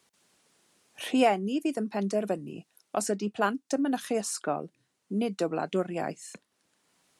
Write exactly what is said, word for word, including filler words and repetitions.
Rhieni fydd yn penderfynu os ydy plant yn mynychu ysgol, nid y wladwriaeth.